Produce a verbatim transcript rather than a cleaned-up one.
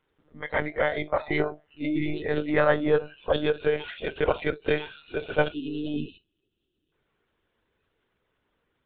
mecánica e invasión, y el día de ayer, ayer de este paciente de setenta y